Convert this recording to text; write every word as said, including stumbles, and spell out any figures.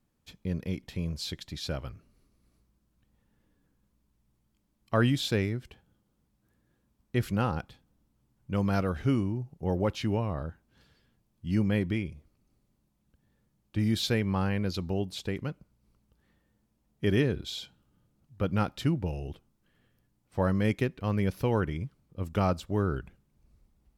in eighteen sixty-seven. Are you saved? If not, no matter who or what you are, you may be. Do you say mine is a bold statement? It is, but not too bold, for I make it on the authority of God's Word.